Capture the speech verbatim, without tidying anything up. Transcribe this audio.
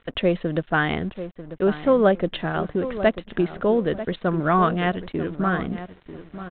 a trace of defiance. It was so like a child who expected to be scolded for some wrong attitude of mind.